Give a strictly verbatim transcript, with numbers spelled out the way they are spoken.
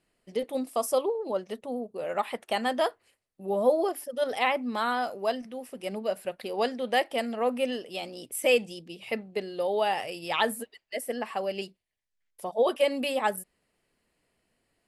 والدته انفصلوا، والدته راحت كندا، وهو فضل قاعد مع والده في جنوب افريقيا. والده ده كان راجل يعني سادي، بيحب اللي هو يعذب الناس اللي حواليه، فهو كان بيعذب.